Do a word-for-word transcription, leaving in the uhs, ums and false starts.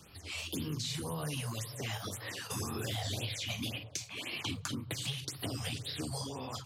Enjoy yourself, relish in it, and complete the ritual.